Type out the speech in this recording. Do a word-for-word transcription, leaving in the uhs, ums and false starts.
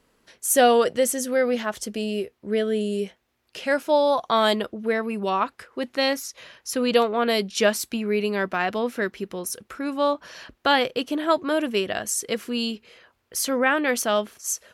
So this is where we have to be really careful on where we walk with this. So we don't want to just be reading our Bible for people's approval, but it can help motivate us if we surround ourselves